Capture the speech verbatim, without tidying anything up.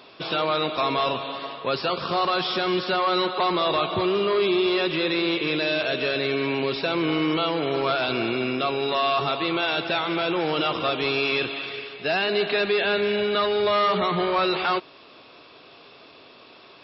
والقمر وسخر الشمس والقمر كل يجري إلى أجل مسمى وأن الله بما تعملون خبير ذلك بأن الله هو الحق